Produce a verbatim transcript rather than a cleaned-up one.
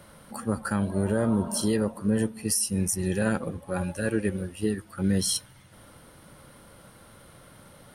Kubakangura mu gihe bakomeje kwisinzirira, u Rwanda ruri mu bihe bikomeye.